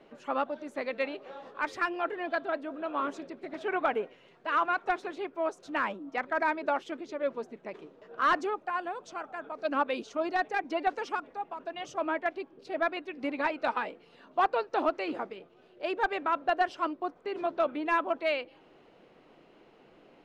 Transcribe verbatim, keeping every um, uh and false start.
সভাপতি, সেক্রেটারি আর সাংগঠনিকতা যুগ্ম মহাসচিব থেকে শুরু করে। তা আমার তো আসলে সেই পোস্ট নাই, যার কারণে আমি দর্শক হিসেবে উপস্থিত থাকি। আজ হোক কাল হোক সরকার পতন হবেই। স্বৈরাচার যে যত শক্ত, পতনের সময়টা ঠিক সেভাবে দীর্ঘায়িত হয়, পতন তো হতেই হবে। এইভাবে বাপদাদার সম্পত্তির মতো বিনা ভোটে